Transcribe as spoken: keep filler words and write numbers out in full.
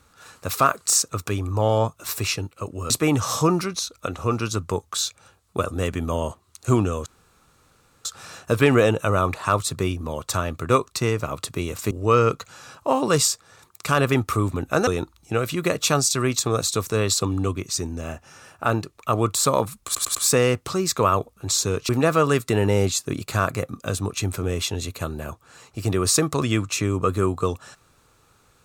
The facts of being more efficient at work. There's been hundreds and hundreds of books, well, maybe more, who knows, have been written around how to be more time productive, how to be efficient at work, all this kind of improvement. And you know, if you get a chance to read some of that stuff, there's some nuggets in there. And I would sort of say, please go out and search. We've never lived in an age that you can't get as much information as you can now. You can do a simple YouTube or Google